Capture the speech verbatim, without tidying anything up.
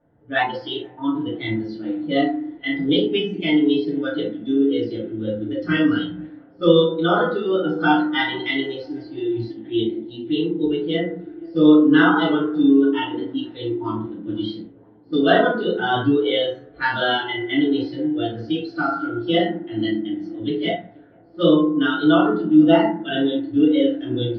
drag a shape onto the canvas right here. And to make basic animation, what you have to do is you have to work with the timeline. So in order to uh, start adding animations, you, you should create a keyframe over here. So now I want to add a keyframe onto the position. So what I want to uh, do is have a, an animation where the shape starts from here and then ends over here. So now in order to do that, what I'm going to do is I'm going to